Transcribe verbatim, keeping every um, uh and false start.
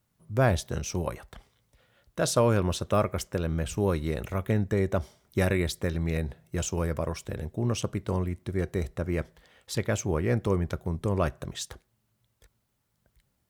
Väestön suojat. Tässä ohjelmassa tarkastelemme suojien rakenteita, järjestelmien ja suojavarusteiden kunnossapitoon liittyviä tehtäviä sekä suojien toimintakuntoon laittamista.